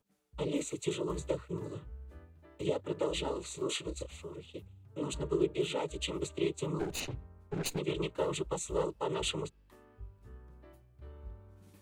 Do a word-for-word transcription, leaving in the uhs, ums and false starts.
Алиса тяжело вздохнула. Я продолжала вслушиваться в шорохи. Нужно было бежать, и чем быстрее, тем лучше. Муж наверняка уже послал по нашему